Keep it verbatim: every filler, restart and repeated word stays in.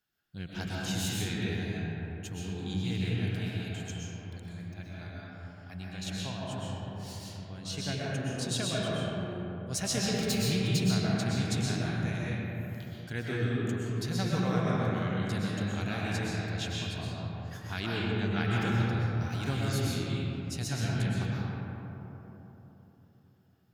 받은 지식에 대한 좋은 이해를 하게 해주는 다큐멘터리가 아닌가 싶어가지고 한번 시간을 좀 쓰셔가지고 뭐 사실 그렇게 재미있진 않아 재미있진 않은데 그래도 좀 세상 돌아가는 걸 이제는 좀 알아야 되지 않을까 싶어서 아 이거 그냥 아니더라도 아 이런 기술이 세상을 이제 막